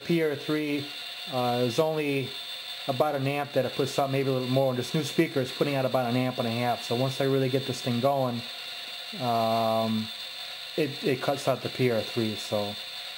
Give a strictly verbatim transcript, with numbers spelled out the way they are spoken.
P R three uh, is only about an amp that it puts out, maybe a little more. And this new speaker is putting out about an amp and a half. So once I really get this thing going, um, it, it cuts out the P R three. So